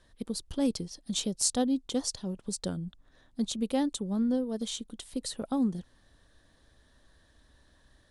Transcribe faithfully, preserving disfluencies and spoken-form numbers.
It was plated, and she had studied just how it was done, and she began to wonder whether she could fix her own that